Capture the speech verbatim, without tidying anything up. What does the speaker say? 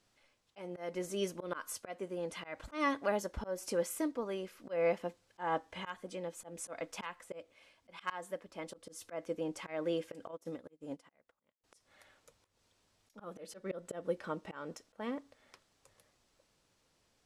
and the disease will not spread through the entire plant, whereas opposed to a simple leaf, where if a, a pathogen of some sort attacks it, it has the potential to spread through the entire leaf and ultimately the entire plant. Oh, there's a real doubly compound plant.